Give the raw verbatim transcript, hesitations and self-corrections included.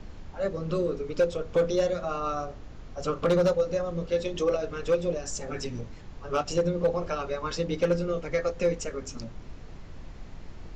আরে বন্ধু, তুমি তো চটপটি আর আহ, চটপটি কথা বলতে আমার মুখে হচ্ছে জল আ- মানে জল চলে আসছে আমার জিভে। আমি ভাবছি যে তুমি কখন খাওয়াবে, আমার সেই বিকেলের জন্য অপেক্ষা করতে ইচ্ছা করছে না।